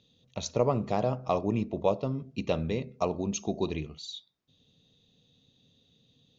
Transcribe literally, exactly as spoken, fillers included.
Es troba encara algun hipopòtam i també alguns cocodrils.